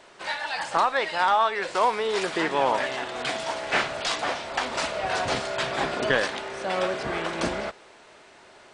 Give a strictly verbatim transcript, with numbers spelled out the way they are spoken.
Stop it, Cal. You're so mean to people. Okay. So it's raining.